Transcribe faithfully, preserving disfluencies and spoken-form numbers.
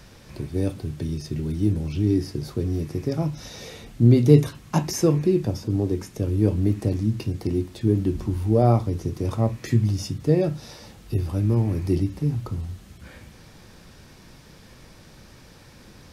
faire, de payer ses loyers, manger, se soigner, et cetera. Mais d'être absorbé par ce monde extérieur métallique, intellectuel, de pouvoir, et cetera, publicitaire, est vraiment délétère, quoi.